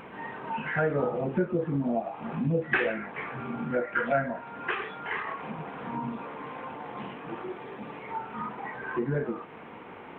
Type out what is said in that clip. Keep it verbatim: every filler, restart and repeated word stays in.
最後、お手とするのは、ムースでやってもらいます。できないと。